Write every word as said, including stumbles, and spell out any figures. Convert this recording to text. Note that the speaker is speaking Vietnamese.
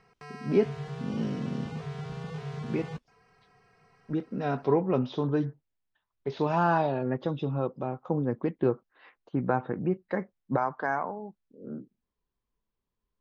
biết biết biết uh, problem solving. Cái số hai là, là trong trường hợp bà không giải quyết được thì bà phải biết cách báo cáo